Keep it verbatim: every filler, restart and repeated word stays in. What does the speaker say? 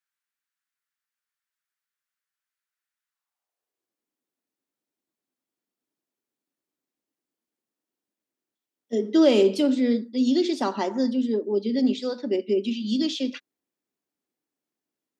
呃，对，就是一个是小孩子，就是我觉得你说的特别对，就是一个是他